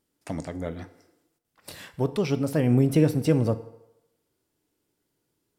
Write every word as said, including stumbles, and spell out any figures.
там и так далее. Вот тоже, на самом деле, мы интересную тему